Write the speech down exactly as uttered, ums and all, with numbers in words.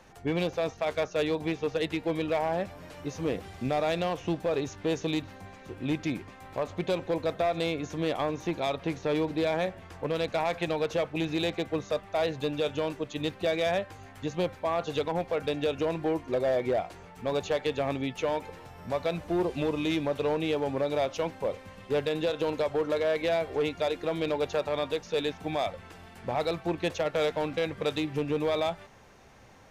विभिन्न संस्था का सहयोग भी सोसाइटी को मिल रहा है। इसमें Narayana super speciality hospital Kolkata ने इसमें आंशिक आर्थिक सहयोग दिया है। उन्होंने कहा कि नौगछिया पुलिस जिले के कुल सत्ताईस डेंजर जोन को चिन्हित किया गया है, जिसमें पांच जगहों पर डेंजर जोन बोर्ड लगाया गया। नौगछिया के जहानवी चौक, मकनपुर, मुरली, मदरौनी एवं रंगरा चौक पर यह डेंजर जोन का बोर्ड लगाया गया। वहीं कार्यक्रम में नौगछिया थानाध्यक्ष शैलेश कुमार, भागलपुर के चार्टर अकाउंटेंट प्रदीप झुंझुनवाला,